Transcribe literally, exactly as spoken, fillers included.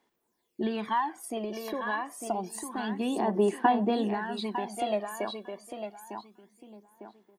Les races et les sous-races sont distinguées à des fins d'élevage et de sélection.